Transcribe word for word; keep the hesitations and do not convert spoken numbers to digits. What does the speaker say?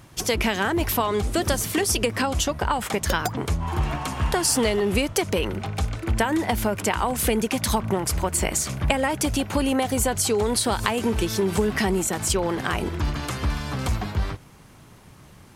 Die Keramikform wird das flüssige Kautschuk aufgetragen. Das nennen wir Dipping. Dann erfolgt der aufwendige Trocknungsprozess. Er leitet die Polymerisation zur eigentlichen Vulkanisation ein.